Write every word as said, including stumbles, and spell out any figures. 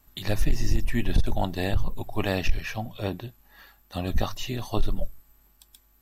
Il a fait ses études secondaires au collège Jean-Eudes dans le quartier Rosemont.